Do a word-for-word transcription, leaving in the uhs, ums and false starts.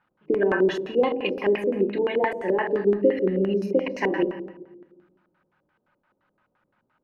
Sigla guztiak estaltzen dituela salatu dute feministek sarritan.